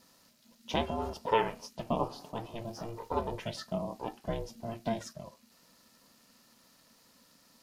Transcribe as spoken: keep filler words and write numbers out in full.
Chamberlain's parents divorced when he was in elementary school at Greensboro Day School.